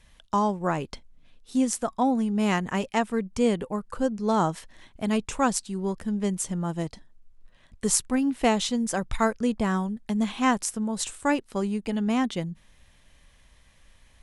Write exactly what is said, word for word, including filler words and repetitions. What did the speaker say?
All right. He is the only man I ever did or could love, and I trust you will convince him of it. The spring fashions are partly down, and the hat's the most frightful you can imagine.